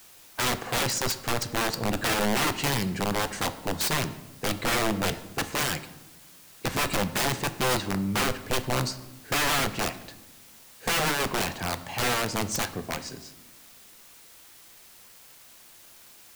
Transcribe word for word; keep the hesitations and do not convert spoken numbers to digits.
Our priceless principles undergo no change under a tropical sun. They go with the flag. If we can benefit these remote peoples, who will object? Who will regret our perils and sacrifices?